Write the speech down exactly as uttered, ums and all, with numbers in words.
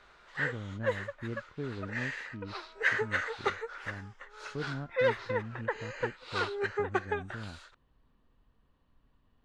Although no, he had clearly no peace with Misty, and would not take him, he kept it close within his own breast.